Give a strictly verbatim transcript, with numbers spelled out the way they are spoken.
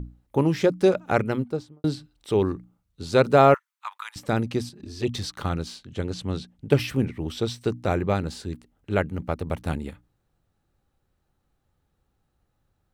کنۄہ شیتھ تہٕ ارنمتھس منٛز ژوٚل زرداد افغانستان کِس زیٖٹھِس خانس جنگس منٛز دۄشوٕنی روسس تہٕ طالبانس سۭتۍ لڑنہٕ پتہٕ برطانیہ۔